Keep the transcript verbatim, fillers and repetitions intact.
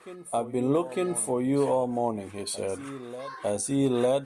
"I've been looking for you all morning," he said, as he led